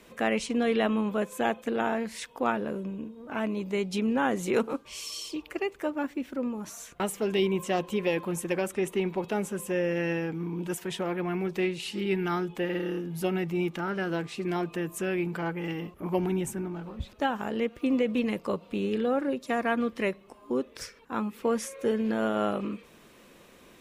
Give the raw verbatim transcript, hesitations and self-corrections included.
care și noi le-am învățat la școală, în anii de gimnaziu și cred că va fi frumos. Astfel de inițiative, considerați că este important să se desfășoare mai multe și în alte zone din Italia, dar și în alte țări în care românii sunt numeroși? Da, le prinde bine copiilor. Chiar anul trecut am fost în